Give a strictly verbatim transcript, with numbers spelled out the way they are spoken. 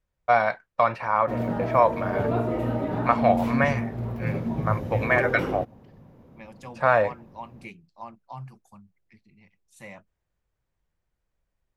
ว่าตอนเช้าเนี่ยมันจะชอบมามาหอมแม่อืมมาปลุกแม่แล้วกันหอมแมวเจ้าใช่อ้อนอ้อนเก่งอ้อนอ้อนทุกคนไอ้เนี่ยแสบ